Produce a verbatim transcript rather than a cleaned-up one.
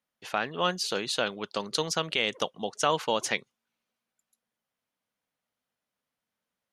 反灣水上活動中心嘅獨木舟課程